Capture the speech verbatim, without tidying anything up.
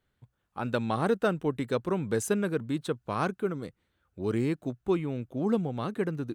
அந்த மாரத்தான் போட்டிக்கு அப்புறம் பெசன்ட் நகர் பீச்ச பார்க்கணுமே, ஒரே குப்பையும் கூளமுமா கிடந்தது.